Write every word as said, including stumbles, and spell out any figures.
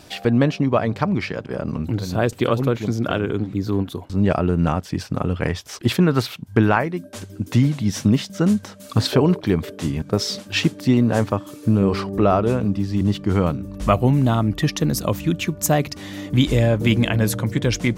wenn Menschen über einen Kamm geschert werden. Und, und das heißt, die Ostdeutschen sind alle irgendwie so und so. Sind ja alle Nazis, sind alle rechts. Ich finde, das beleidigt die, die es nicht sind. Das verunglimpft die. Das schiebt sie ihnen einfach in eine Schublade, in die sie nicht gehören. Warum Namen Tischtennis auf YouTube zeigt, wie er wegen eines Computerspiels